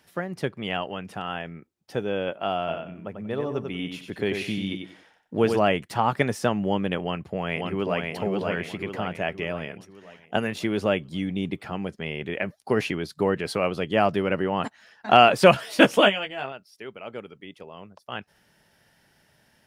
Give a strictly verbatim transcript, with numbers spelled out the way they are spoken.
A friend took me out one time to the uh, like, like middle of the beach because she was like talking to some woman at one point who would like told her she could contact aliens, and then she was like, "You need to come with me." And of course, she was gorgeous, so I was like, "Yeah, I'll do whatever you want." uh, so just like, like, yeah, that's stupid. I'll go to the beach alone. It's fine.